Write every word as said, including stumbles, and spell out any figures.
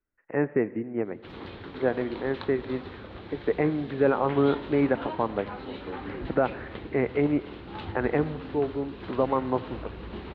En sevdiğin yemek. Ya ne bileyim en sevdiğin işte en güzel anı neydi kafanda? Ya da e, en yani en mutlu olduğun zaman nasıldı?